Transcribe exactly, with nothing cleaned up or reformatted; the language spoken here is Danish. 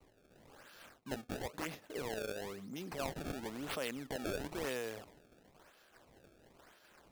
Men bruger det, øh, min kæreste, hvor vi for enden, den er ikke...